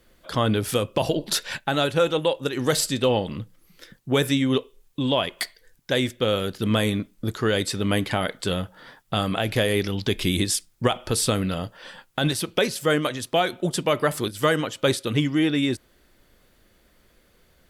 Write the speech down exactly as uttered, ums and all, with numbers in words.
kind of uh, bolt, and I'd heard a lot that it rested on whether you like Dave Bird, the main, the creator, the main character, um, aka Little Dicky, his rap persona, and it's based very much. It's bi- autobiographical. It's very much based on. He really is